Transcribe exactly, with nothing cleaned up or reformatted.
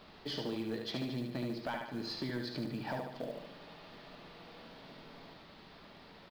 that changing things back to the spheres can be helpful.